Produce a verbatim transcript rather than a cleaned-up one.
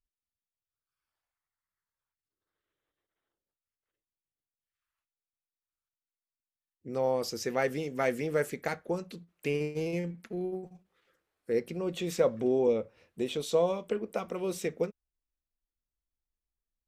Nossa, você vai vir, vai vir, vai ficar quanto tempo? É que notícia boa. Deixa eu só perguntar pra você, quanto